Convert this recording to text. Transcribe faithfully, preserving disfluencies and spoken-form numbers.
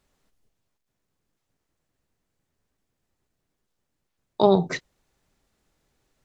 어, 그-